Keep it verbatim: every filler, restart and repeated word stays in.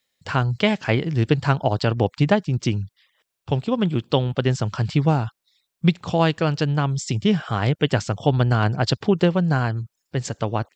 ทางแก้ไขหรือเป็นทางออกจากระบบนี้ได้จริงๆผมคิดว่ามันอยู่ตรงประเด็นสำคัญที่ว่า Bitcoin กำลังจะนำสิ่งที่หายไปจากสังคมมานานอาจจะพูดได้ว่านานเป็นศตวรรษ